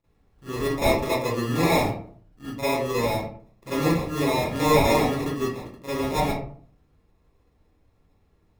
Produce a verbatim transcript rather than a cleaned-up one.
여름바다가 되면 이 바다야 달렸으면 뭐야 하는 건데 달려가